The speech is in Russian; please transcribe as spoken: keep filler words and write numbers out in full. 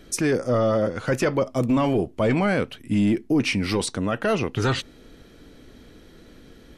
Если э, хотя бы одного поймают и очень жестко накажут... За что?